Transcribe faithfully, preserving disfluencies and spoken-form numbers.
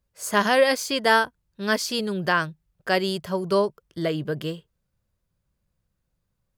ꯁꯍꯔ ꯑꯁꯤꯗ ꯉꯁꯤ ꯅꯨꯡꯗꯥꯡ ꯀꯔꯤ ꯊꯧꯗꯣꯛ ꯂꯩꯕꯒꯦ